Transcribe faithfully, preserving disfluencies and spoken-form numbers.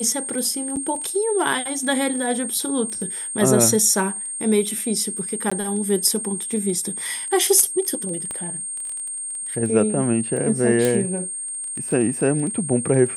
se aproxime um pouquinho mais da realidade absoluta, mas Ah, acessar é meio difícil, porque cada um vê do seu ponto de vista. Eu acho isso muito doido, cara. Fiquei exatamente, é, velho. É, pensativa. isso é, isso é muito bom pra